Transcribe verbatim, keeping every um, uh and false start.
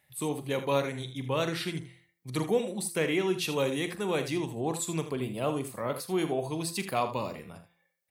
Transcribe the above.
Зов для барыни и барышень, в другом устарелый человек наводил ворсу на полинялый фрак своего холостяка-барина.